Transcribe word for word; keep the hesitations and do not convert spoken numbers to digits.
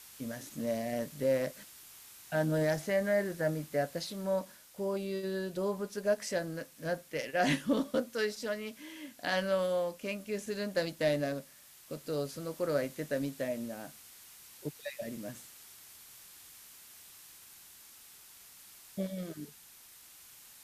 いますね。で、あの野生のエルザ見て私もこういう動物学者になってライオンと一緒にあの研究するんだみたいなことをその頃は言ってたみたいな覚えがあります。うん